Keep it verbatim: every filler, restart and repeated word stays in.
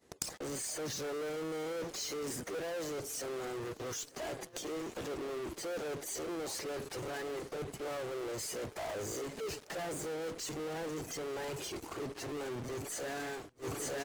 За сожаление, через границы новой площадки ремонтируется, но следование поплавали се пази. Бих казала, че младите майки, които имат деца, деца